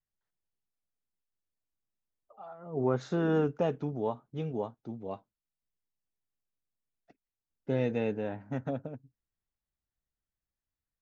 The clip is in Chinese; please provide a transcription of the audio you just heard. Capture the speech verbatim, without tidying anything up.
呃，我是在读博，英国读博。对对对，